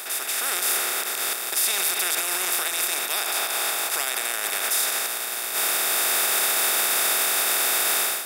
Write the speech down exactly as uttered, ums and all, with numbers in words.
For truth, it seems that there's no room for anything but pride and arrogance.